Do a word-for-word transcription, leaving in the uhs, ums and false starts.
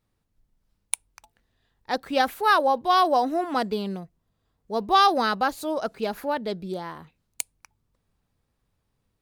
Akuafoɔ a wɔbɔ wɔn ho mmɔden no, wɔbɔ wɔn aba so akuafoɔ da biara.